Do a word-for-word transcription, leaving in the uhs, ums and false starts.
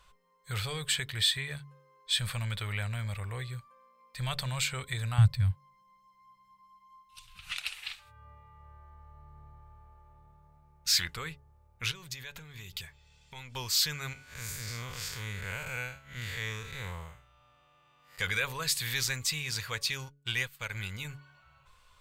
Η Ορθόδοξη Εκκλησία, σύμφωνα με το Ιουλιανό ημερολόγιο, τιμά τον Όσιο Ιγνάτιο. Святой жил в девятом веке. Он был сыном... Когда власть в Византии захватил Лев Армянин,